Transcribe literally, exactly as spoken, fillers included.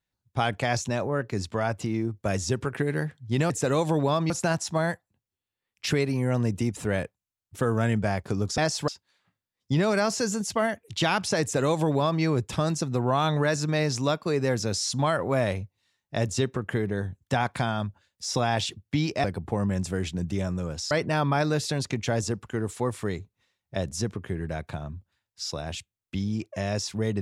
Podcast Network is brought to you by ZipRecruiter. You know, it's that overwhelm. It's not smart. Trading your only deep threat for a running back who looks less. You know what else isn't smart? Job sites that overwhelm you with tons of the wrong resumes. Luckily, there's a smart way at ZipRecruiter.com slash B F, like a poor man's version of Dion Lewis. Right now, my listeners could try ZipRecruiter for free at ZipRecruiter.com slash B S rated.